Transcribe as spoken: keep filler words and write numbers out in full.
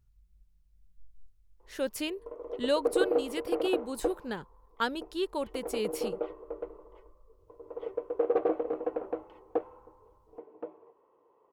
সচিন, লোকজন নিজে থেকেই বুঝুক না আমি কী করতে চেয়েছি।